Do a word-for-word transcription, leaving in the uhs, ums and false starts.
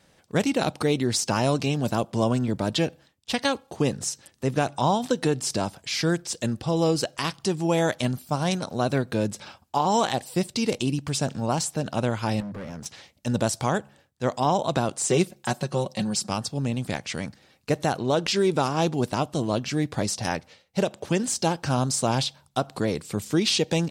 Ready to upgrade your style game without blowing your budget? Check out Quince. They've got all the good stuff, shirts and polos, activewear, and fine leather goods, all at fifty to eighty percent less than other high-end brands. And the best part? They're all about safe, ethical, and responsible manufacturing. Get that luxury vibe without the luxury price tag. Hit up quince.com slash upgrade for free shipping